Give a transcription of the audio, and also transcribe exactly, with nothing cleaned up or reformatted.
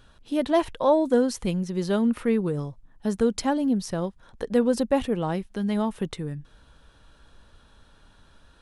He had left all those things of his own free will, as though telling himself that there was a better life than they offered to him.